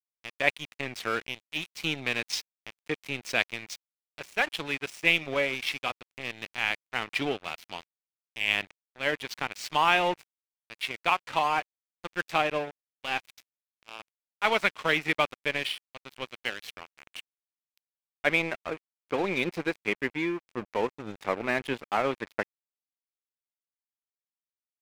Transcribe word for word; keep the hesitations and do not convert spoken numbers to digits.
and Becky pins her in eighteen minutes and fifteen seconds, essentially the same way she got the pin at Crown Jewel last month. And Flair just kind of smiled, and she got caught, took her title, left. Uh, I wasn't crazy about the finish, but this was a very strong match. I mean, uh, going into this pay-per-view for both of the title matches, I was expecting